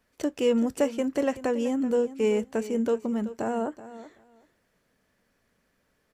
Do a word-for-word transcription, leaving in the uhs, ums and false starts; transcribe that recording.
Esto que mucha gente la está viendo, que está siendo comentada.